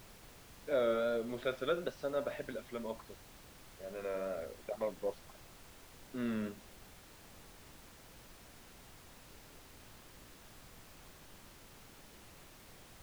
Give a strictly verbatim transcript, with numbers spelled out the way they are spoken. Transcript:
آه مسلسلات، بس انا بحب الافلام اكتر. يعني انا دايما بص. امم.